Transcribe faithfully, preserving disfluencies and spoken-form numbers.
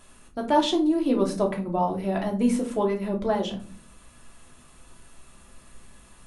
Natasha knew he was talking about her, and this afforded her pleasure.